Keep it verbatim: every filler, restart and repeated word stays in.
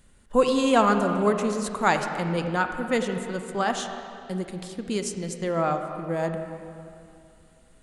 Put ye on the Lord Jesus Christ, and make not provision for the flesh and the concupiscence thereof. We read.